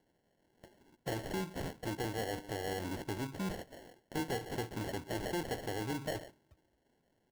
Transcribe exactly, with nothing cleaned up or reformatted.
Ensuite, quand on va rentrer un dispositif, tout être ce qui s'est passé par ce résultat.